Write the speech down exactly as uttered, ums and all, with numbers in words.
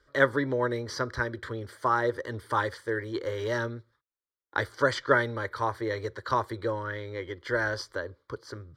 every morning, sometime between five and five thirty a.m. I fresh grind my coffee. I get the coffee going. I get dressed. I put some